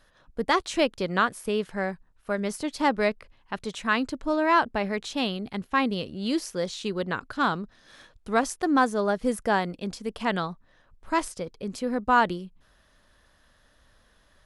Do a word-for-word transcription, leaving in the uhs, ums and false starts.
But that trick did not save her, for Mister Tebrick, after trying to pull her out by her chain and finding it useless she would not come, thrust the muzzle of his gun into the kennel, pressed it into her body,